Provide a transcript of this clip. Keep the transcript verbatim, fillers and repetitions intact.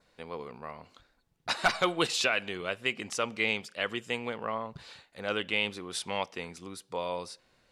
And what went wrong? I wish I knew. I think in some games everything went wrong. In other games it was small things, loose balls,